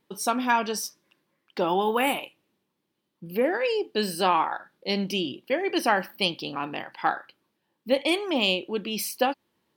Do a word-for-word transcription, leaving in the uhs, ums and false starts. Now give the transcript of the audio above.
would somehow just go away. Very bizarre indeed. Very bizarre thinking on their part. The inmate would be stuck